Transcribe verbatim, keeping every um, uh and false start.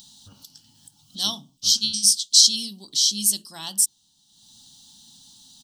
No, okay. she's she she's a grad.